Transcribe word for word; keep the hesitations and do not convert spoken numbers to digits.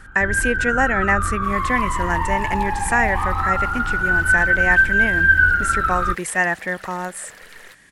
I received your letter announcing your journey to London and your desire for a private interview on Saturday afternoon, Mister Balderby said after a pause.